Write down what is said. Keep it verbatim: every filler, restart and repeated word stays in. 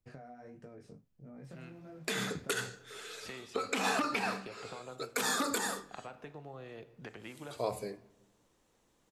y todo eso, ¿no? Esa mm. es una de las cosas. Sí, sí. Aquí empezamos hablando del... Aparte como de, de películas. Oh, sí.